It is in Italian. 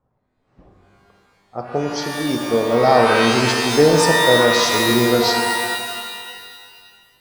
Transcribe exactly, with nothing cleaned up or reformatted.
Ha conseguito la laurea in giurisprudenza presso l'Università